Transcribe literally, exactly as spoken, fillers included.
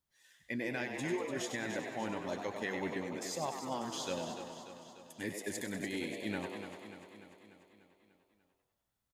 And and I do understand the point of like, okay, we're doing the soft launch, so it's it's going to be, you know,